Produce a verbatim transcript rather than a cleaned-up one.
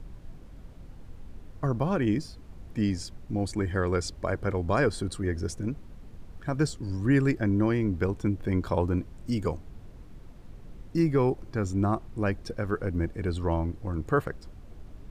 Our bodies, these mostly hairless bipedal biosuits we exist in, have this really annoying built-in thing called an ego. Ego does not like to ever admit it is wrong or imperfect.